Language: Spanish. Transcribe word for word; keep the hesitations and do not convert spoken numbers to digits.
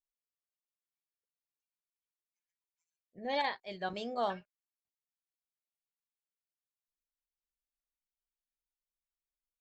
¿No era el domingo?